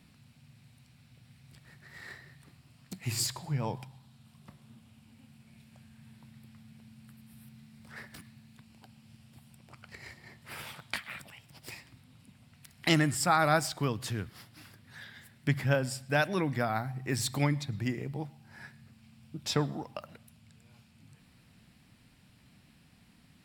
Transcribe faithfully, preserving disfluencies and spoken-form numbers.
He squealed. And inside, I squealed too, because that little guy is going to be able to run.